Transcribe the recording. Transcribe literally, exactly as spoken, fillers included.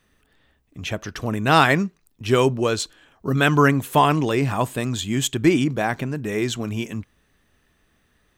In chapter twenty-nine, Job was remembering fondly how things used to be back in the days when he